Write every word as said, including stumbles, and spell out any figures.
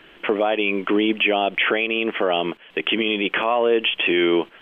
providing Grebe job training from the community college to